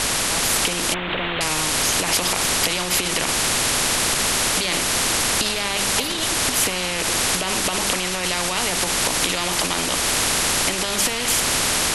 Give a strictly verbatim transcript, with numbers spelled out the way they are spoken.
que entren las, las hojas, sería un filtro. Bien, y ahí se van, vamos poniendo el agua de a poco y lo vamos tomando. Entonces